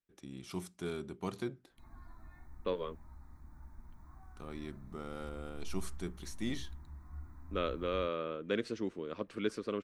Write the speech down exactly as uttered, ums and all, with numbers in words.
دلوقتي شفت ديبارتد؟ طبعا. طيب آه، شفت برستيج؟ لا، ده ده نفسي اشوفه، يعني احطه في الليسته بس انا